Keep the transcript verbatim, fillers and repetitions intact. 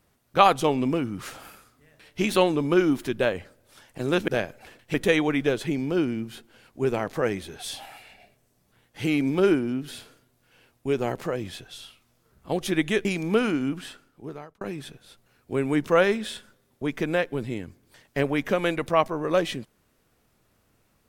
God's on the move. He's on the move today. And look at that. He'll tell you what he does. He moves with our praises. He moves with our praises. I want you to get, he moves with our praises. When we praise, we connect with him. And we come into proper relation.